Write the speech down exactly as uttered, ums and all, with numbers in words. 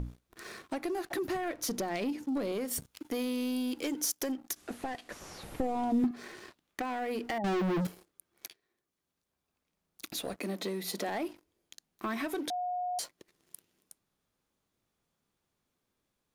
I'm going to compare it today with the instant effects from Barry Elm. That's what I'm going to do today. I haven't